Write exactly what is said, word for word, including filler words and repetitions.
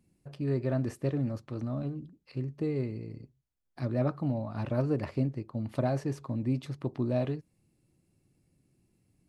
aquí de grandes términos, pues, ¿no? Él, él te hablaba como a ras de la gente, con frases, con dichos populares